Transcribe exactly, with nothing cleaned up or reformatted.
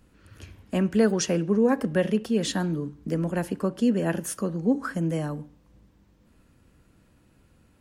Enplegu sailburuak berriki esan du, demografikoki beharrezko dugu jende hau.